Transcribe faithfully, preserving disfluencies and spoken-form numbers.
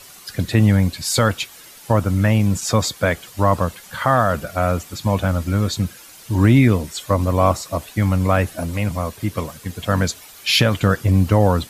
is continuing to search for the main suspect, Robert Card, as the small town of Lewiston reels from the loss of human life. And meanwhile, people, I think the term is, shelter indoors